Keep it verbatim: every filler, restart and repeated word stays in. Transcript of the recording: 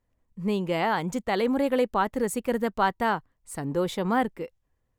நீங்க அஞ்சு தலைமுறைகளை பார்த்து ரசிக்கிறத பார்த்தா சந்தோஷமா இருக்கு.